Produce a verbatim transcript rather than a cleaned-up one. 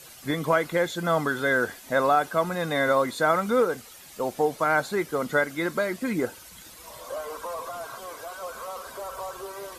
Didn't quite catch the numbers there. Had a lot coming in there though. You sounding good. Go four five six. Gonna try to get it back to you.